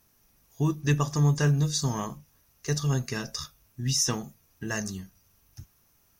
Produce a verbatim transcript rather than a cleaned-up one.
Route Départementale neuf cent un, quatre-vingt-quatre, huit cents Lagnes